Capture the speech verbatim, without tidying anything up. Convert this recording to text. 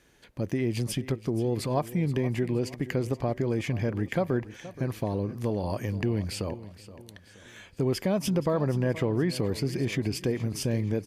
But the agency took the wolves off the endangered list because the population had recovered and followed the law in doing so. The Wisconsin Department of Natural Resources issued a statement saying that